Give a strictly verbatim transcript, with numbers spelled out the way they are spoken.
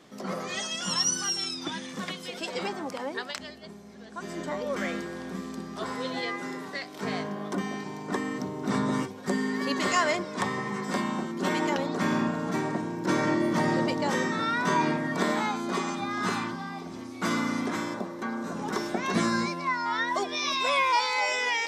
Keep the rhythm going. And we're going to listen to a Concentrate. story of William Sethead. Keep it going. Keep it going. Keep it going.